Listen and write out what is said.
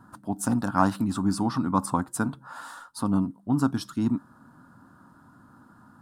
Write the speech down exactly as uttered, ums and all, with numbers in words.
Prozent erreichen, die sowieso schon überzeugt sind, sondern unser Bestreben